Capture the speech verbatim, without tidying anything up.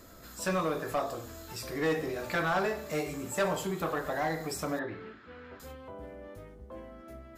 Se non l'avete fatto, iscrivetevi al canale e iniziamo subito a preparare questa meraviglia.